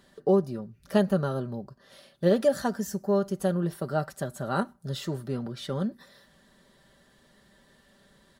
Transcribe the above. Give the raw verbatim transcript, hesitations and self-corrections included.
עוד יום, כאן תמר אלמוג. לרגל חג הסוכות יצאנו לפגרה קצרצרה, נשוב ביום ראשון.